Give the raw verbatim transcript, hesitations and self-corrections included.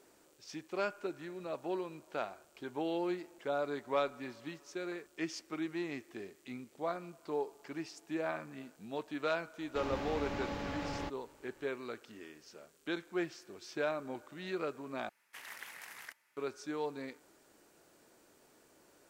Si tratta di una volontà che voi, care guardie svizzere, esprimete in quanto cristiani motivati dall'amore per Cristo e per la Chiesa. Per questo siamo qui radunati.